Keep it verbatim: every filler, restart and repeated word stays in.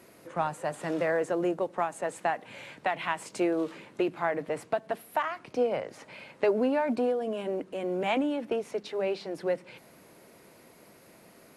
process, and there is a legal process that that has to be part of this. But the fact is that we are dealing in in many of these situations with